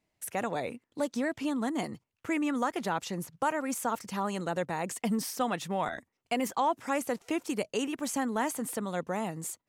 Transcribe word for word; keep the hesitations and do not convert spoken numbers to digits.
getaway, like European linen, premium luggage options, buttery soft Italian leather bags, and so much more. And is all priced at fifty to eighty percent less than similar brands.